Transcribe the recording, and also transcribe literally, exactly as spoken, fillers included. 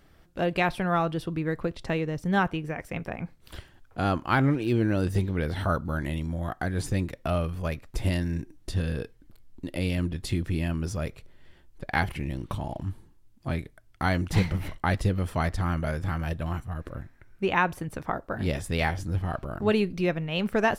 A gastroenterologist will be very quick to tell you this. Not the exact same thing. Um, I don't even really think of it as heartburn anymore. I just think of like ten to a.m. to two p.m. as like the afternoon calm. Like I'm typif- I typify time by the time I don't have heartburn. The absence of heartburn. Yes, the absence of heartburn. What do you do? You have a name for that